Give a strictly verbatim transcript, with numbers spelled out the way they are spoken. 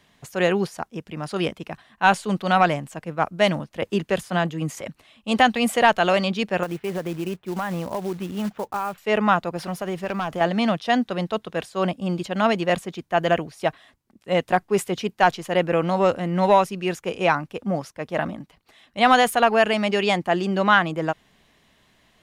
La storia russa e prima sovietica ha assunto una valenza che va ben oltre il personaggio in sé. Intanto in serata l'O N G per la difesa dei diritti umani O V D Info ha affermato che sono state fermate almeno centoventotto persone in diciannove diverse città della Russia. Eh, tra queste città ci sarebbero Novo, eh, Novosibirsk e anche Mosca, chiaramente. Veniamo adesso alla guerra in Medio Oriente, all'indomani della